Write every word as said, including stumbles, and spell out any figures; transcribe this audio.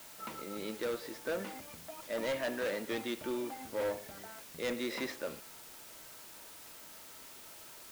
in Intel system and eight hundred twenty-two for A M D system.